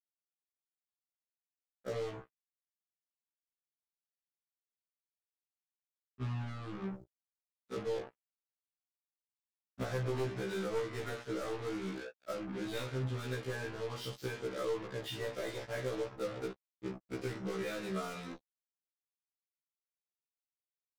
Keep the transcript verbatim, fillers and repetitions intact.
بحبه جدا، اللي هو جه في الأول اللي أنا فهمته منك يعني إن هو الشخصية في الأول ما كانش ليها في أي حاجة، واحدة واحدة بتكبر يعني مع